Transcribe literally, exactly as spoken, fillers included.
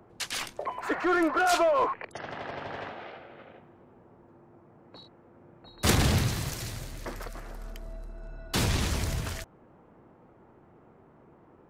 Securing Bravo!